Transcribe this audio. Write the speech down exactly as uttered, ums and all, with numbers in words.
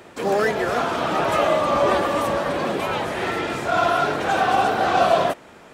Tour in Europe.